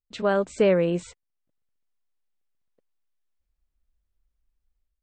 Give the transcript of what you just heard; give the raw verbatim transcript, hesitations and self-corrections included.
World Series.